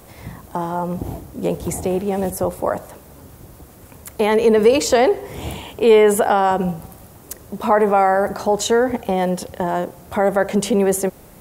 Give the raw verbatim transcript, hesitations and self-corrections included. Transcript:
um, Yankee Stadium and so forth. And innovation is um, part of our culture and uh, part of our continuous improvement.